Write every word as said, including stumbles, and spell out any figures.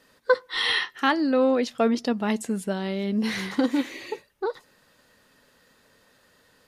Hallo, ich freue mich dabei zu sein.